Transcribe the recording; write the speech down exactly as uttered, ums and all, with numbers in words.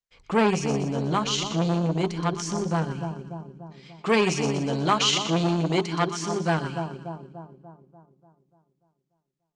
Grazing in the lush green mid-Hudson Valley. Grazing in the lush green mid-Hudson Valley.